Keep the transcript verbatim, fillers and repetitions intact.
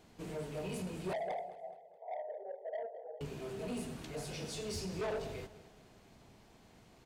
organismi di organismi, le associazioni simbiotiche.